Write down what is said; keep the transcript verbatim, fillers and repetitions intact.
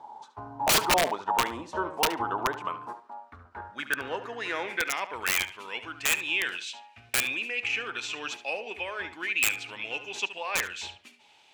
Our goal was to bring Eastern flavor to Richmond. We've been locally owned and operated for over ten years, and we make sure to source all of our ingredients from local suppliers.